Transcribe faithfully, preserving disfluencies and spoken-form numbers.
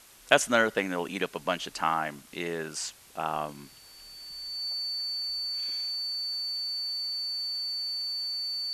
that's another thing that'll eat up a bunch of time is um,